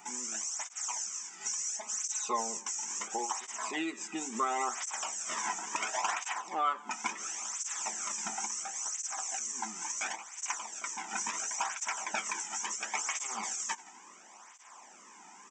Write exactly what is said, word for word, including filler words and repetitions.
So, we'll see, it's getting better. Alright.